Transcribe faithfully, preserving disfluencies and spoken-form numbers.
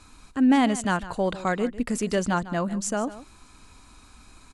A man is not cold-hearted because he does not know himself.